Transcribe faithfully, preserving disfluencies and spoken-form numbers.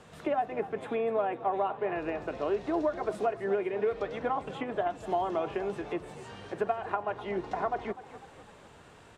Scale, I think it's between like a rock band and a dance pedal. You'll work up a sweat if you really get into it, but you can also choose to have smaller motions. It's it's about how much you how much you